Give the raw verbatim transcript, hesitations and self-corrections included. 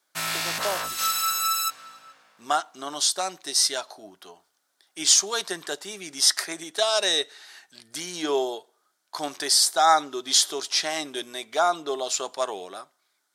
Ma nonostante sia acuto, i suoi tentativi di screditare Dio contestando, distorcendo e negando la sua parola